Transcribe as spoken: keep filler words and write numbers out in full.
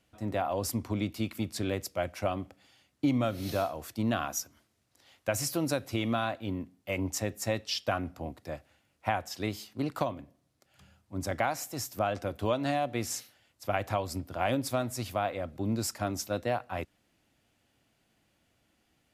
in der Außenpolitik wie zuletzt bei Trump immer wieder auf die Nase. Das ist unser Thema in N Z Z Standpunkte. Herzlich willkommen. Unser Gast ist Walter Thurnherr. Bis zweitausenddreiundzwanzig war er Bundeskanzler der